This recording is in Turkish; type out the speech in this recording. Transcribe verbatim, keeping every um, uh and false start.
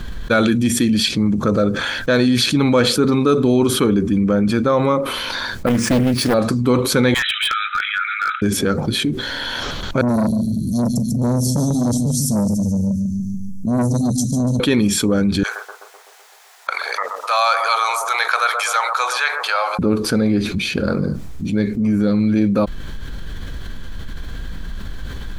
ilerlediyse ilişkinin bu kadar. Yani ilişkinin başlarında doğru söylediğin bence de ama hani senin için artık dört sene geçmiş neredeyse yaklaşık. En iyisi bence. Daha aranızda ne kadar gizem kalacak ki abi? Dört sene geçmiş yani. Yine gizemli daha